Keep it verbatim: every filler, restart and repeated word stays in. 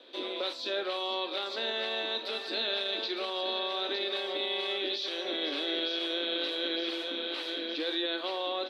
پس چرا غم تو تکراری نمیشه؟ گریه ها